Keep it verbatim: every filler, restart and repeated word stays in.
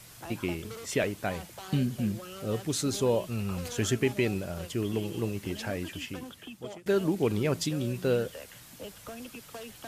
递给下一代，嗯嗯，而不是说嗯随随便便呃就弄弄一碟菜出去。我觉得如果你要经营的